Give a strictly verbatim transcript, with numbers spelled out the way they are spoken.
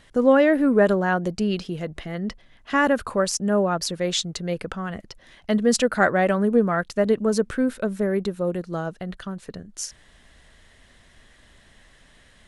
The lawyer who read aloud the deed he had penned had, of course, no observation to make upon it, and Mister Cartwright only remarked that it was a proof of very devoted love and confidence.